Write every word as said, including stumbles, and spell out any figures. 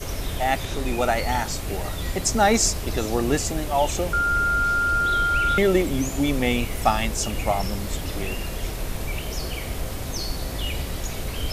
actually what I asked for. It's nice because we're listening also. Clearly, we may find some problems with